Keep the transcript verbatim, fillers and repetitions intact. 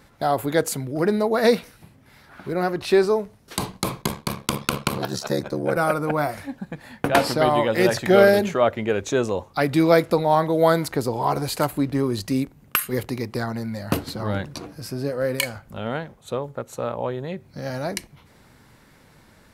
Now, if we got some wood in the way, we don't have a chisel, we'll just take the wood out of the way. God forbid so you guys would actually good. go to the truck and get a chisel. I do like the longer ones because a lot of the stuff we do is deep. We have to get down in there. So right. this is it right here. All right. So that's uh, all you need. Yeah, and I